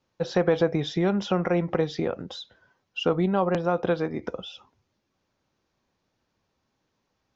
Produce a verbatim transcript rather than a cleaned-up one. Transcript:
Les seves edicions són reimpressions, sovint obres d'altres editors.